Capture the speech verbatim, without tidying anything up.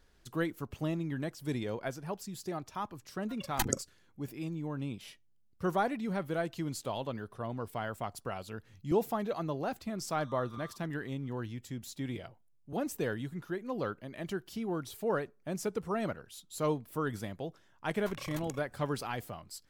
It's great for planning your next video as it helps you stay on top of trending topics within your niche. Provided you have vidIQ installed on your Chrome or Firefox browser, you'll find it on the left-hand sidebar the next time you're in your YouTube studio. Once there, you can create an alert and enter keywords for it and set the parameters. So, for example, I could have a channel that covers iPhones.